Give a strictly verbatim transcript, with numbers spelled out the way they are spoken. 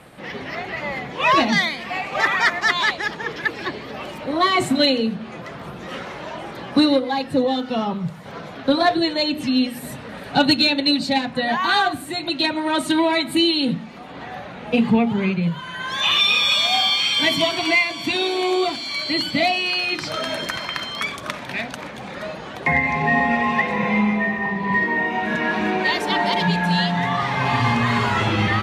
Lastly, we would like to welcome the lovely ladies of the Gamma Nu chapter of Sigma Gamma Rho Sorority Incorporated. Let's welcome them to the stage. Guys, I better be deep.